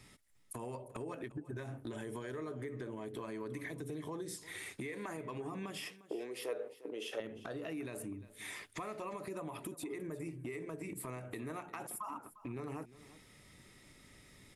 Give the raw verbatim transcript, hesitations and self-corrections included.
فهو هو الايفنت ده لا هيفيرالك جدا وهيوديك حته تاني خالص، يا اما هيبقى مهمش ومش هت... مش هيبقى ليه اي لازمه. فانا طالما كده محطوط يا اما دي يا اما دي، فانا ان انا ادفع ان انا